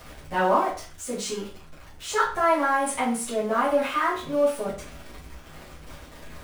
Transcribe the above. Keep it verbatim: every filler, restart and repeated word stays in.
Thou art, said she. Shut thine eyes, and stir neither hand nor foot.